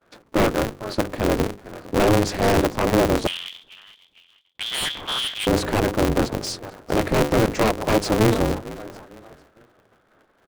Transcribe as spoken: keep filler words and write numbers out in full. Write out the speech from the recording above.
"Parker," said Kennedy, laying his hand upon the other's arm. "This catacomb business, and I can't let it drop quite so easily."